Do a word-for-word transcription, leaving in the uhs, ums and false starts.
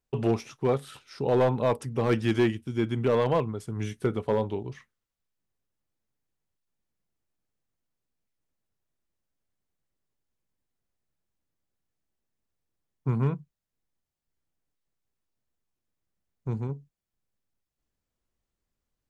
boşluk var. Şu alan artık daha geriye gitti dediğim bir alan var mı? Mesela müzikte de falan da olur. Hı hı. Hı hı.